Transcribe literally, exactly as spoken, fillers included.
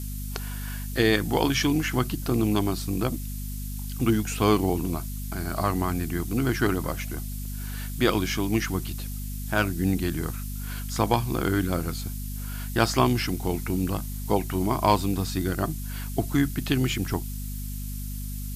E, bu alışılmış vakit tanımlamasında Duyuk Sağıroğlu'na e, armağan ediyor bunu ve şöyle başlıyor. Bir alışılmış vakit her gün geliyor. Sabahla öğle arası. Yaslanmışım koltuğumda, koltuğuma, ağzımda sigaram. Okuyup bitirmişim çok